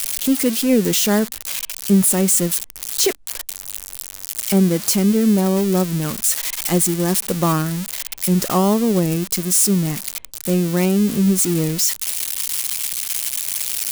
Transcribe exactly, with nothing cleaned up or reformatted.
He could hear the sharp, incisive chip and the tender, mellow love notes as he left the barn, and all the way to the sumac they rang in his ears.